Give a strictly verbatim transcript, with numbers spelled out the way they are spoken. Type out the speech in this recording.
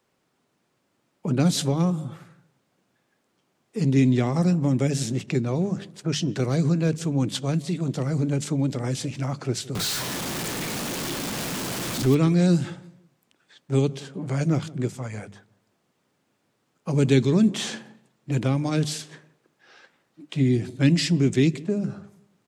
Und das war in den Jahren, man weiß es nicht genau, zwischen dreihundertfünfundzwanzig und dreihundertfünfunddreißig nach Christus. So lange wird Weihnachten gefeiert. Aber der Grund, der damals die Menschen bewegte,